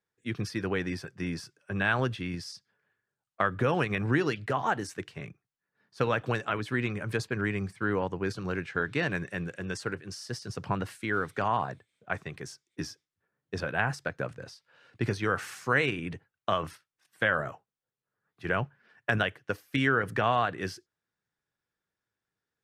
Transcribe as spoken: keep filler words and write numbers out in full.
you can see the way these these analogies are going, and really God is the king. So like when I was reading, I've just been reading through all the wisdom literature again, and and and the sort of insistence upon the fear of God, I think is is is an aspect of this, because you're afraid of Pharaoh, you know, and like the fear of God is